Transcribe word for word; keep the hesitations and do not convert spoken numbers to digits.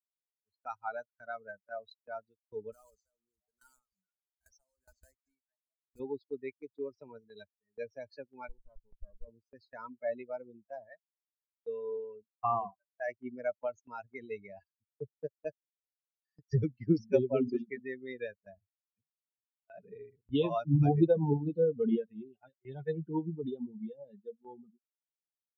उसका हालत खराब रहता है, उसका जो थोबरा होता है वो इतना ऐसा हो जाता है कि लोग उसको देख के चोर समझने लगते हैं, जैसे अक्षय कुमार के साथ होता है जब उससे श्याम पहली बार मिलता है तो वो हाँ लगता है कि मेरा पर्स मार के ले गया क्योंकि उसका बिल्कुल पर्स उसके बिल्कुल। जेब में ही रहता है। अरे ये बहुत मूवी मजे। तो मूवी तो बढ़िया थी। हेरा फेरी टू भी बढ़िया मूवी है, जब वो मतलब